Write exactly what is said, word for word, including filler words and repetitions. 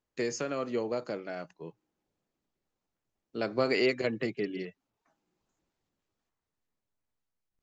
Meditation और योगा करना है आपको लगभग एक घंटे के लिए।